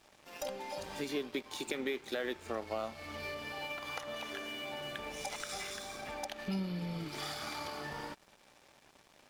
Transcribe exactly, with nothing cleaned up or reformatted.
I think he'd be, he can be a cleric for a while. Hmm.